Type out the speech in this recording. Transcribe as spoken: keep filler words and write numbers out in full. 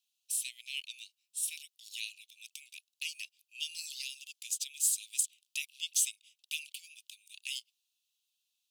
seminar ꯑꯃ ꯁꯔꯨꯛ ꯌꯥꯔꯕ ꯃꯇꯨꯡꯗ ꯑꯩꯅ ꯃꯃꯜ ꯌꯥꯝꯂꯕ ꯀꯁꯇꯃꯔ ꯁꯔꯚꯤꯁ ꯇꯦꯛꯅꯤꯛꯁꯤꯡ ꯇꯝꯈꯤꯕ ꯃꯇꯝꯗ ꯑꯩ